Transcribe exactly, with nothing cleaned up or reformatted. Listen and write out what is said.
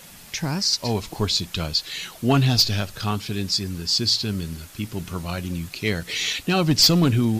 Trust? Oh, of course it does. One has to have confidence in the system and the people providing you care. Now, if it's someone who